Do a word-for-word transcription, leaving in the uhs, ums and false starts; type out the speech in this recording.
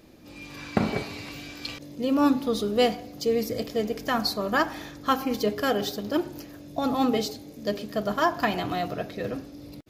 Limon tuzu ve cevizi ekledikten sonra hafifçe karıştırdım. on on beş dakika daha kaynamaya bırakıyorum.